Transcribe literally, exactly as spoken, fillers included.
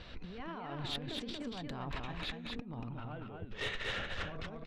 Ja, schön, dass ich hier sein darf. Einen schönen guten Morgen. Hallo.